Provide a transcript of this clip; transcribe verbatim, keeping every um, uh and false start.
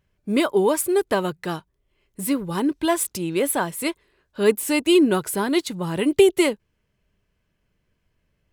مےٚ اوس نہٕ توقع ز ون پلس ٹی وی یس آسہ حٲدِثٲتی نقصانٕچ وارنٹی تہ۔